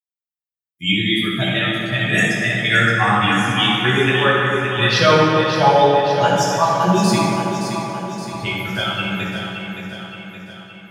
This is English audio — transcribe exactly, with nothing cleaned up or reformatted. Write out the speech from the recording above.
The interviews were cut down to ten minutes and aired on the C B S Radio Network. The show is called Let's Talk Lucy.